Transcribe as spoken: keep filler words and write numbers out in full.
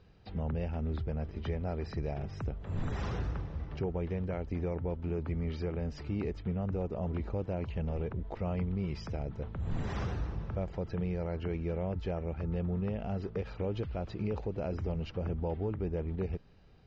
نامه هنوز به نتیجه نرسیده است. جو بایدن در دیدار با ولودیمیر زلنسکی اطمینان داد آمریکا در کنار اوکراین می ایستد. و فاطمه رجایی را جراح نمونه از اخراج قطعی خود از دانشگاه بابل به دلیل